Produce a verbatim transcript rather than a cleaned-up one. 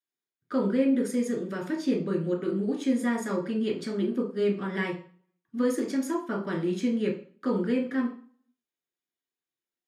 Cổng game được xây dựng và phát triển bởi một đội ngũ chuyên gia giàu kinh nghiệm trong lĩnh vực game online. Với sự chăm sóc và quản lý chuyên nghiệp, cổng game Cam